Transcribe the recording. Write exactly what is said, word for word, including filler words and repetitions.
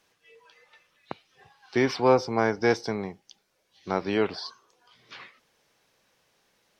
This was my destiny, not yours.